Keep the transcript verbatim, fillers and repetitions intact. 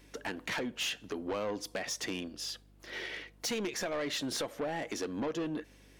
and coach the world's best teams. Team Acceleration Software is a modern,